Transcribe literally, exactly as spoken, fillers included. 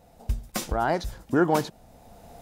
right? We're going to